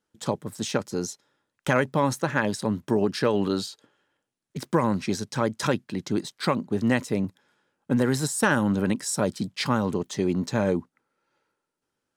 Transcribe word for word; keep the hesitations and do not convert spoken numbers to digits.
top of the shutters, carried past the house on broad shoulders. Its branches are tied tightly to its trunk with netting, and there is a sound of an excited child or two in tow.